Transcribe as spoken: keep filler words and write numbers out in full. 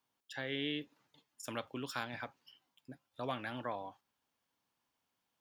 ใช้สำหรับคุณลูกค้าไงครับระหว่างนั่งรอ